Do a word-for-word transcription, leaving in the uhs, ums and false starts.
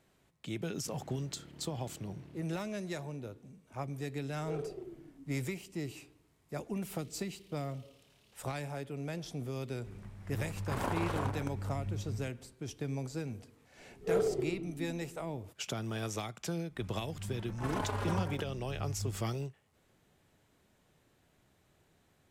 Gebe es auch Grund zur Hoffnung. In langen Jahrhunderten haben wir gelernt, wie wichtig, ja unverzichtbar Freiheit und Menschenwürde, gerechter Friede und demokratische Selbstbestimmung sind. Das geben wir nicht auf. Steinmeier sagte, gebraucht werde Mut, immer wieder neu anzufangen.